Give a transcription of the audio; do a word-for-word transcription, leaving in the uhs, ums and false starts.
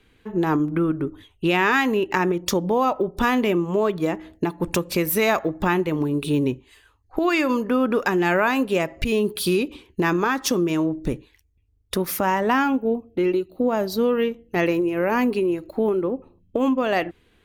na mdudu, yaani ametoboa upande mmoja na kutokezea upande mwingine. Huyu mdudu ana rangi ya pinki na macho meupe. Tufaa langu lilikuwa zuri na lenye rangi nyekundu. Umbo la